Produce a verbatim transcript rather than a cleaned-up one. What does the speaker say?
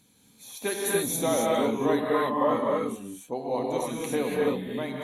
Sticks and stones are great great bows, but what doesn't kill them makes